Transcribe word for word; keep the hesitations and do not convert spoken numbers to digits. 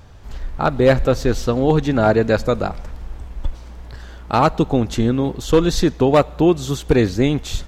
Aberta a sessão ordinária desta data. Ato contínuo solicitou a todos os presentes